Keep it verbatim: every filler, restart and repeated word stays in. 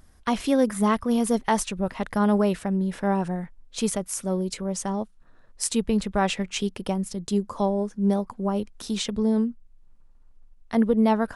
I feel exactly as if Esterbrook had gone away from me forever, she said slowly to herself, stooping to brush her cheek against a dew-cold, milk-white Keisha bloom, and would never